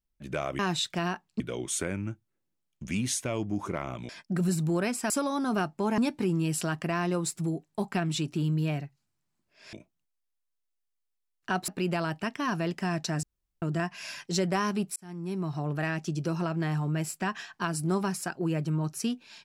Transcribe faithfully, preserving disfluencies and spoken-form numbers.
Dávidov sen, výstavbu chrámu. K vzbure sa Solónova pora nepriniesla kráľovstvu okamžitý mier. A pridala taká veľká časť národa, že Dávid sa nemohol vrátiť do hlavného mesta a znova sa ujať moci,